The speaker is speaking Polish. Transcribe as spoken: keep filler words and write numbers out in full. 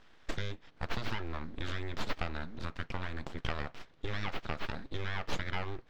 Okej, a co ze mną, jeżeli nie przestanę za te kolejne kilka lat? Ile ja stracę? Ile ja przegram?